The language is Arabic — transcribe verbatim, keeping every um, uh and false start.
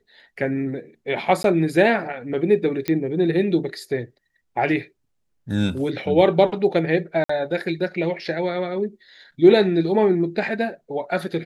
كان حصل نزاع ما بين الدولتين، ما بين الهند وباكستان عليها. امم والحوار برضو كان هيبقى داخل داخله وحشه قوي قوي قوي، لولا ان الامم المتحده وقفت